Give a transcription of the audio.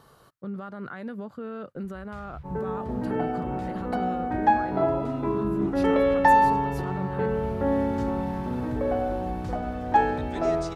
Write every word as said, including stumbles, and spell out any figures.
und war dann eine Woche in seiner Bar untergekommen. Er hatte einen Raum, wo ein Schlafplatz ist und das war dann halt...